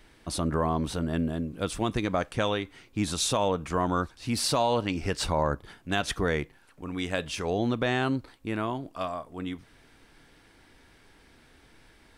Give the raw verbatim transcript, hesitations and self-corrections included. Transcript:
on drums, and, and, and that's one thing about Kelly. He's a solid drummer. He's solid and he hits hard, and that's great. When we had Joel in the band, you know, uh, when you